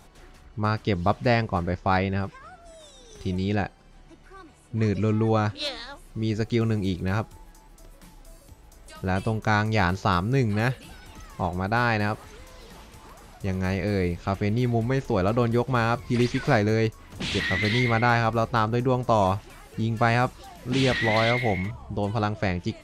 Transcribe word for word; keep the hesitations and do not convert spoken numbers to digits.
มาเก็บบัฟแดงก่อนไปไฟนะครับทีนี้แหละหนืดรัวๆมีสกิลหนึ่งอีกนะครับแล้วตรงกลางหยานสามหนึ่งนะออกมาได้นะครับยังไงเอ่ยคาเฟนี่มุมไม่สวยแล้วโดนยกมาครับทีรีฟิกใส่เลยเก็บคาเฟนี่มาได้ครับแล้วตามด้วยดวงต่อยิงไปครับเรียบร้อยครับผมโดนพลังแฝงจิก